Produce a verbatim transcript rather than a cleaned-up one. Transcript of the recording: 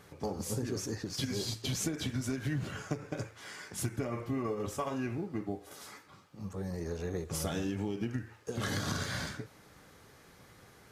Bon, ouais, je sais, je sais. Tu, tu sais, tu nous as vus. C'était un peu euh, Sarajevo, mais bon. On pourrait exagérer. Sarajevo au début.